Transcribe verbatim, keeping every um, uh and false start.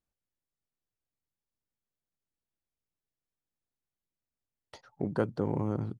وبجد هو